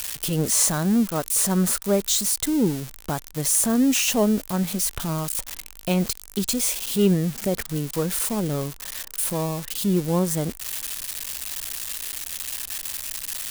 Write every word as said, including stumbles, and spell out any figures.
The king's son got some scratches too, but the sun shone on his path, and it is him that we will follow, for he was an